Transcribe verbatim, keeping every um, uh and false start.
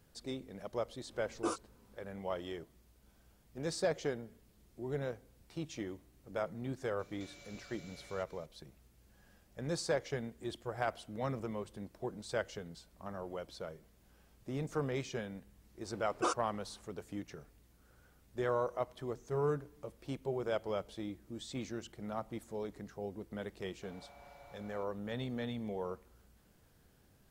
an epilepsy specialist at N Y U. In this section, we're going to teach you about new therapies and treatments for epilepsy. And this section is perhaps one of the most important sections on our website. The information is about the promise for the future. There are up to a third of people with epilepsy whose seizures cannot be fully controlled with medications, and there are many, many more